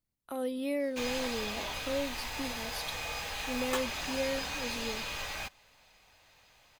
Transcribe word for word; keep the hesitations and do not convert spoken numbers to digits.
A year later, at Freud's behest, she married Pierre Auger.